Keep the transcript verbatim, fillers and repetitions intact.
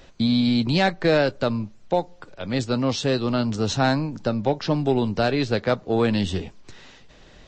I n'hi ha que tampoc, a més de no ser donants de sang, tampoc són voluntaris de cap O N G.